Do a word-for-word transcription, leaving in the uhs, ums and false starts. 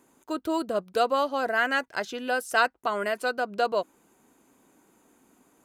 कुथू धबधबो हो रानांत आशिल्लो सात पांवड्याचो धबधबो.